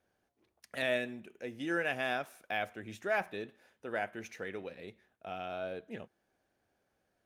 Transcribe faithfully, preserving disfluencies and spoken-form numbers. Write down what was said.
And a year and a half after he's drafted, the Raptors trade away, uh, you know,